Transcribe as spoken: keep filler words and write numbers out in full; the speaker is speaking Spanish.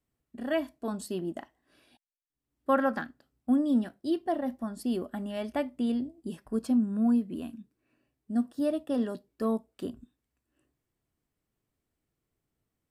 hiperresponsividad. Por lo tanto, un niño hiperresponsivo a nivel táctil, y escuchen muy bien, no quiere que lo toquen.